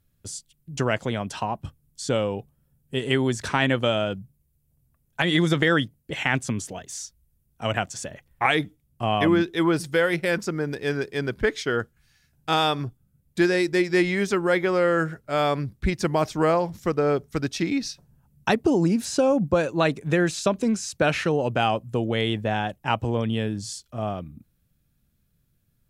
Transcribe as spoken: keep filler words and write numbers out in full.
directly on top. So it, it was kind of a, I mean, it was a very handsome slice, I would have to say. I, um, it was, it was very handsome in the, in the, in the picture. Um, do they, they, they use a regular, um, pizza mozzarella for the, for the cheese? I believe so, but like there's something special about the way that Apollonia's, um,